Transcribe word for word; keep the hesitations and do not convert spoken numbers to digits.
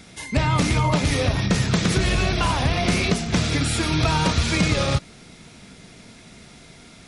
Now you're here, driven by hate, consumed by fear.